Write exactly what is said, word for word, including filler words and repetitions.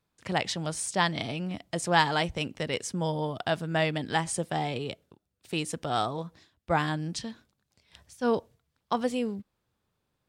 collection was stunning as well. I think that it's more of a moment, less of a feasible brand. So obviously